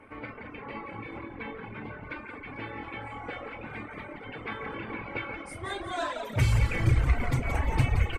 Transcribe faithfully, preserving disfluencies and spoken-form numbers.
Spring break!